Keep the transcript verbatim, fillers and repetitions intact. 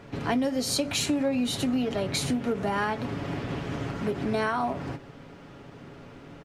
I know the six shooter used to be like super bad, but now